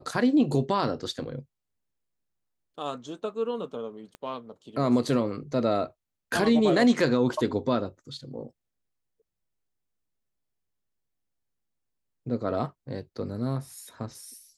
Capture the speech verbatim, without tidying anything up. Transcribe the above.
仮に ごパーセント だとしてもよ。あ、住宅ローンだったら いちパーセント 切ります。あ、もちろん。ただ、仮に何かが起きて ごパーセント だったとしても。だから、えっと、なな、はち、